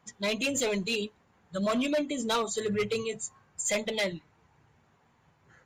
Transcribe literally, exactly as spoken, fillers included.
nineteen seventeen, the monument is now celebrating its centenary.